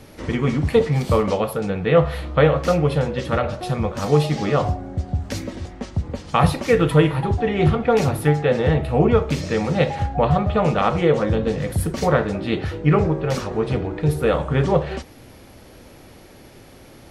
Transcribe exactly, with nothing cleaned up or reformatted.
그리고 육회 비빔밥을 먹었었는데요. 과연 어떤 곳이었는지 저랑 같이 한번 가보시고요. 아쉽게도 저희 가족들이 함평에 갔을 때는 겨울이었기 때문에 뭐 함평 나비에 관련된 엑스포라든지 이런 곳들은 가보지 못했어요. 그래도